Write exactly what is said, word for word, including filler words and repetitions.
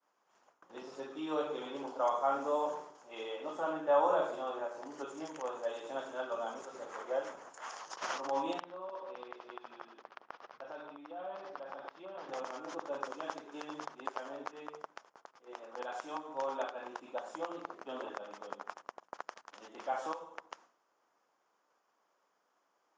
En ese sentido es que venimos trabajando, eh, no solamente ahora, sino desde hace mucho tiempo, desde la Dirección Nacional de Ordenamiento Territorial, promoviendo eh, el, las actividades, las acciones de ordenamiento territorial que tienen directamente eh, relación con la planificación y gestión del territorio. En este caso,